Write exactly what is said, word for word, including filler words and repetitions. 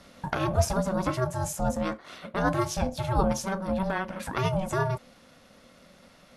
哎，不行不行，我就上厕所怎么样？然后他是就是我们其他朋友就拉着他说，哎，你在外面